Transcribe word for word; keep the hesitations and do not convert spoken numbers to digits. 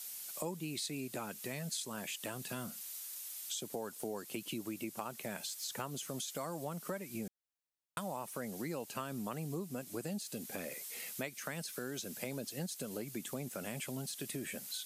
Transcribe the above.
odc.dance slash downtown. Support for K Q V D podcasts comes from Star One Credit Union, now offering real-time money movement with Instant Pay. Make transfers and payments instantly between financial institutions.